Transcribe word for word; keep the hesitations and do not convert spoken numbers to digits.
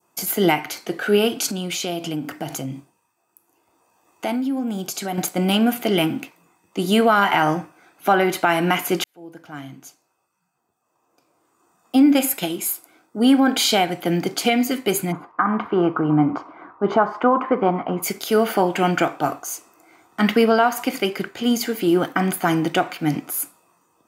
to select the Create New Shared Link button. Then you will need to enter the name of the link, the U R L, followed by a message for the client. In this case, we want to share with them the terms of business and fee agreement, which are stored within a secure folder on Dropbox, and we will ask if they could please review and sign the documents.